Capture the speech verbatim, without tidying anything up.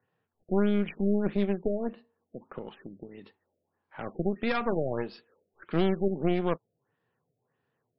Scrooge knew he was dead. Of course he did. How could it be otherwise? Scrooge and he were